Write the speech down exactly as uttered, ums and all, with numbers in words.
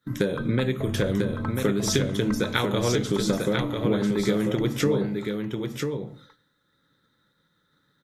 the medical term the medical for the symptoms that alcoholics will suffer when they go into withdrawal. When they go into withdrawal.